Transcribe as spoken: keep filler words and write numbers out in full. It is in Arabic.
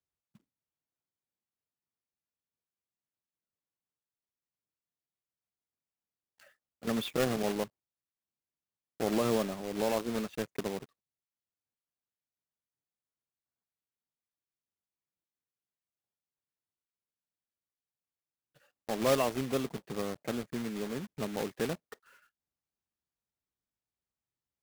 أنا مش فاهم والله. والله وأنا والله العظيم أنا شايف كده برضه. والله العظيم ده اللي كنت باتكلم فيه من يومين لمّا قُلت لك